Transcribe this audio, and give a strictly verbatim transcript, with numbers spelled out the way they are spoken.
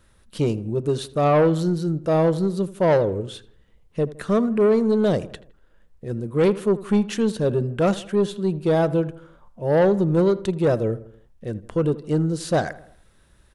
king, with his thousands and thousands of followers, had come during the night, and the grateful creatures had industriously gathered all the millet together and put it in the sack.